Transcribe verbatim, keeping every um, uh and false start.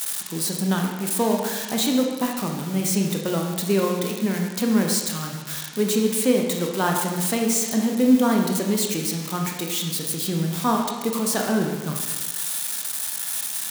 Those of the night before, as she looked back on them, they seemed to belong to the old ignorant, timorous time, when she had feared to look life in the face and had been blind to the mysteries and contradictions of the human heart because her own had not.